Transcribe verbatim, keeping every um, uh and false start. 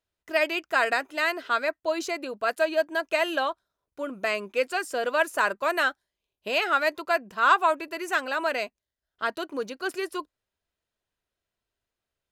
Credit कार्डांतल्यान हांवें पयशे दिवपाचो यत्न केल्लो पूण बँकेचो सर्वर सारको ना हें हांवें तुका धा फावटीं तरी सांगलां मरे. हातूंत म्हजी कसली चूक?